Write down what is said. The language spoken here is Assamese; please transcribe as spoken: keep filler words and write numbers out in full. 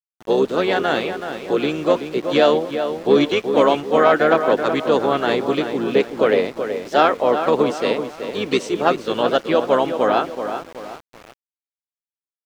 বৌদ্ধয়ানাই কলিঙ্গক এতিয়াও বৈদিক পৰম্পৰাৰ দ্বাৰা প্ৰভাৱিত হোৱা নাই বুলি উল্লেখ কৰে, যাৰ অৰ্থ হৈছে ই বেছিভাগ জনজাতীয় পৰম্পৰা